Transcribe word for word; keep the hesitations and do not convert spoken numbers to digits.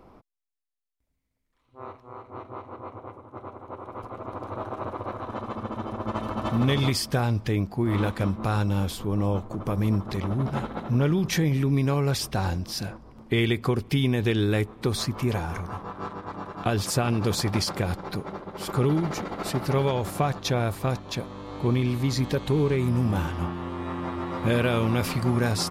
Nell'istante in cui la campana suonò cupamente l'una, una luce illuminò la stanza e le cortine del letto si tirarono. Alzandosi di scatto, Scrooge si trovò faccia a faccia con il visitatore inumano. Era una figura